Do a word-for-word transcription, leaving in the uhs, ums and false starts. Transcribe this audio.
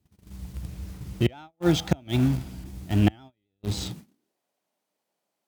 The hour is coming, and now is,